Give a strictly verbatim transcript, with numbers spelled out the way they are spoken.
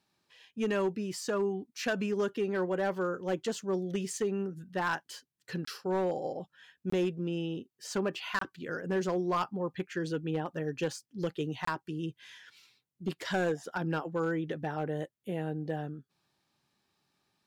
you know, be so chubby looking or whatever, like just releasing that control made me so much happier. And there's a lot more pictures of me out there just looking happy because I'm not worried about it. And, um,